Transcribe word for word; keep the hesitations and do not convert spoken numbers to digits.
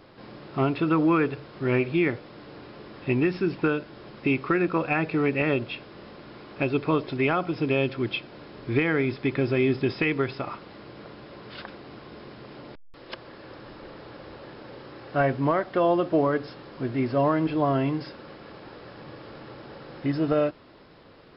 onto the wood right here. And this is the, the critical accurate edge, as opposed to the opposite edge, which varies because I used a saber saw. I've marked all the boards with these orange lines. These are the